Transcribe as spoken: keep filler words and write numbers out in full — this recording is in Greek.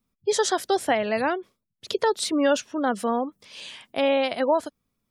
Ίσως αυτό θα έλεγα. Κοιτάω τις σημειώσεις που να δω. Ε, εγώ θα